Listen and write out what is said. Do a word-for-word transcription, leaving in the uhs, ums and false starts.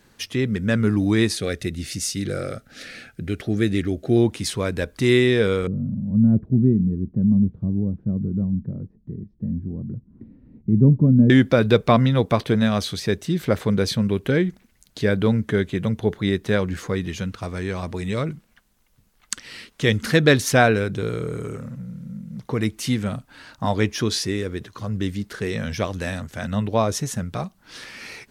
Mais même louer, ça aurait été difficile euh, de trouver des locaux qui soient adaptés. Euh. On a trouvé, mais il y avait tellement de travaux à faire dedans que c'était, c'était injouable. Et donc on a eu parmi nos partenaires associatifs la Fondation d'Auteuil, qui, a donc, qui est donc propriétaire du foyer des jeunes travailleurs à Brignoles, qui a une très belle salle de collective en rez-de-chaussée avec de grandes baies vitrées, un jardin, enfin un endroit assez sympa.